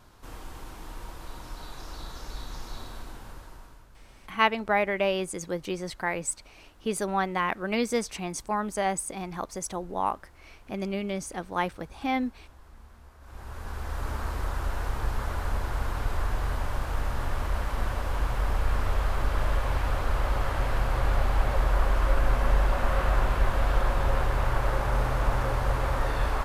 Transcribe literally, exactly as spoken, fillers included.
Having brighter days is with Jesus Christ. He's the one that renews us, transforms us, and helps us to walk in the newness of life with Him.